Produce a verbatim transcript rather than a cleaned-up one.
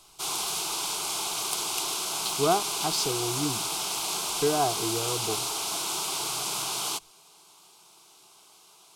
Toa ahyɛ w'anim bere a ewia robɔ.